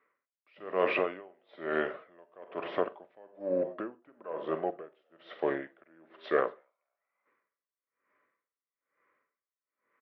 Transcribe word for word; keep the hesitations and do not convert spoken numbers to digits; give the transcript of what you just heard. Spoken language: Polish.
Przerażający lokator sarkofagu był tym razem obecny w swojej kryjówce.